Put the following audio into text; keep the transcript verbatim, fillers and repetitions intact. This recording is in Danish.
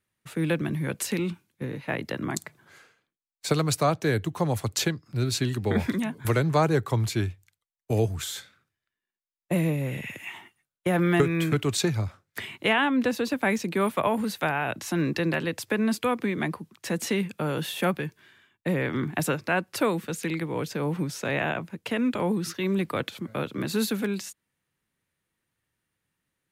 føle, at man hører til øh, her i Danmark. Så lad mig starte der. Du kommer fra Tim, nede ved Silkeborg. Ja. Hvordan var det at komme til Aarhus? Øh, jamen... Hørte du til her? Ja, men det synes jeg faktisk, jeg gjorde, for Aarhus var sådan den der lidt spændende storby, man kunne tage til og shoppe. Øhm, altså, der er et tog fra Silkeborg til Aarhus, så jeg har kendt Aarhus rimelig godt. Og, men jeg synes selvfølgelig,